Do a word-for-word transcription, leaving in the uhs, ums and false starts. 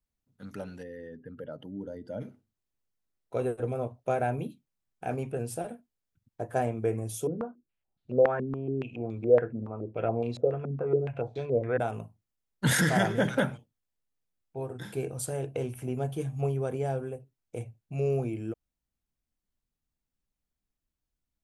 en plan de temperatura y tal. Oye, hermano, para mí, a mi pensar, acá en Venezuela no hay invierno, hermano. Para mí solamente hay una estación y es verano. Para mí. Porque, o sea, el, el clima aquí es muy variable, es muy